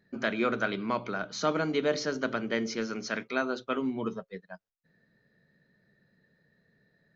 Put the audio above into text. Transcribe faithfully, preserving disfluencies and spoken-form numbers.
A l'interior de l'immoble s'obren diverses dependències encerclades per un mur de pedra.